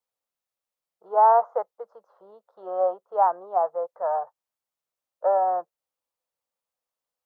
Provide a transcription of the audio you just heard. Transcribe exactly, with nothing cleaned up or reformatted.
Il y a cette petite fille qui a été amie avec euh, un